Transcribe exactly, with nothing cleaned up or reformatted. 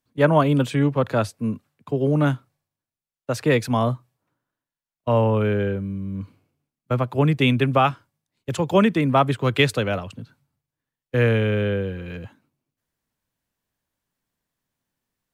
januar enogtyve podcasten. Corona. Der sker ikke så meget. Og øh, hvad var grundideen? Den var... Jeg tror, grundideen var, at vi skulle have gæster i hvert afsnit. Øh...